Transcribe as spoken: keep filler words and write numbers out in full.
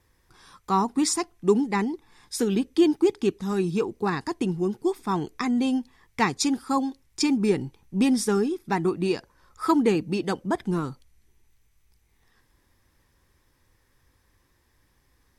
Có quyết sách đúng đắn, xử lý kiên quyết kịp thời hiệu quả các tình huống quốc phòng, an ninh, cả trên không, trên biển, biên giới và nội địa, không để bị động bất ngờ.